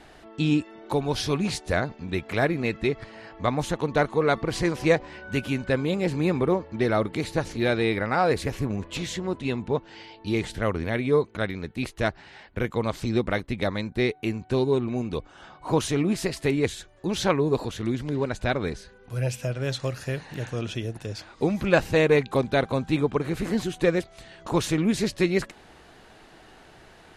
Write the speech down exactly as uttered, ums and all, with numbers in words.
Y como solista de clarinete vamos a contar con la presencia de quien también es miembro de la Orquesta Ciudad de Granada desde hace muchísimo tiempo y extraordinario clarinetista reconocido prácticamente en todo el mundo. José Luis Estellés. Un saludo, José Luis, muy buenas tardes. Buenas tardes, Jorge, y a todos los oyentes. Un placer contar contigo, porque fíjense ustedes, José Luis Estellés